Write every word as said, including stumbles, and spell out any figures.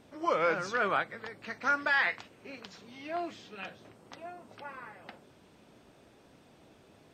Words? Uh, Roebuck, uh, come back. It's useless. You child.